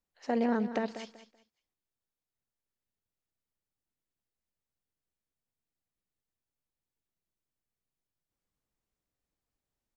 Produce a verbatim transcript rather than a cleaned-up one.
O sea, levantarse.